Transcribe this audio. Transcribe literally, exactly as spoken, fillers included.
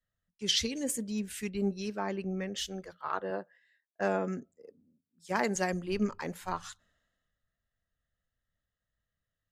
Geschehnisse, die für den jeweiligen Menschen gerade, ähm, ja, in seinem Leben einfach